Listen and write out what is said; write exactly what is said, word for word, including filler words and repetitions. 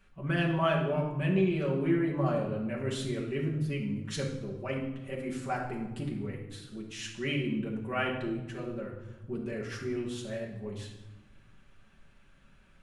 A man might walk many a weary mile and never see a living thing except the white, heavy flapping kittiwakes, which screamed and cried to each other with their shrill, sad voices.